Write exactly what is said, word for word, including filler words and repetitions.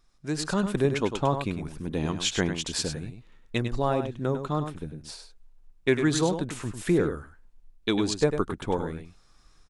This confidential talking with Madame, strange to say, implied no confidence. It resulted from fear. It was deprecatory.